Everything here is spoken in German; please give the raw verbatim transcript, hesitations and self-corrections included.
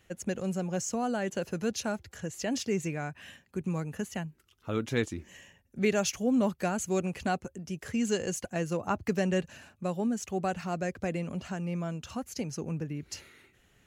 Jetzt mit unserem Ressortleiter für Wirtschaft, Christian Schlesiger. Guten Morgen, Christian. Hallo, Chelsea. Weder Strom noch Gas wurden knapp. Die Krise ist also abgewendet. Warum ist Robert Habeck bei den Unternehmern trotzdem so unbeliebt?